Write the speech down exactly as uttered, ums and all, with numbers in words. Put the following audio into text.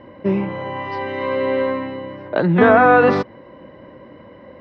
Another